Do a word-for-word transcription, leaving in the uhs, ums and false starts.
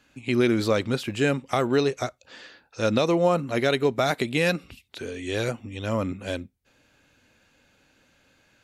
He literally was like, Mister Jim, I really, I, another one, I got to go back again. Uh, yeah, you know, and, and